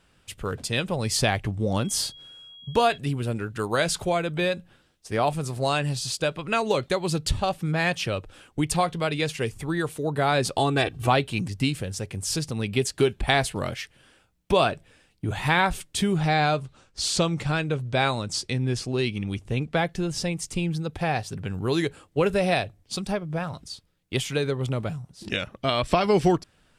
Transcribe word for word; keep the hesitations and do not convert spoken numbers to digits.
per attempt, only sacked once, but he was under duress quite a bit. So the offensive line has to step up. Now, look, that was a tough matchup. We talked about it yesterday. Three or four guys on that Vikings defense that consistently gets good pass rush. But you have to have some kind of balance in this league. And we think back to the Saints teams in the past that have been really good. What have they had? Some type of balance. Yesterday, there was no balance. Yeah. Uh, five oh four